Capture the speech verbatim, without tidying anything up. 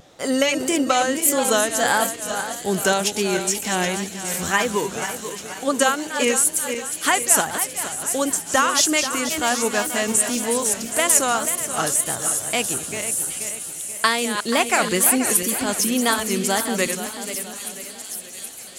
Lenkt den Ball zur Seite ab und da steht kein Freiburger. Und dann ist Halbzeit. Und da schmeckt den Freiburger Fans die Wurst besser als das Ergebnis. Ein Leckerbissen ist die Partie nach dem Seitenwechsel.